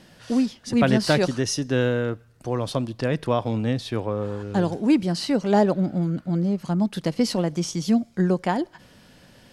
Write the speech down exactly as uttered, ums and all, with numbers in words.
Oui, c'est oui, pas l'État sûr. qui décide euh, pour l'ensemble du territoire. On est sur. Euh... Alors oui, bien sûr. Là, on, on, on est vraiment tout à fait sur la décision locale.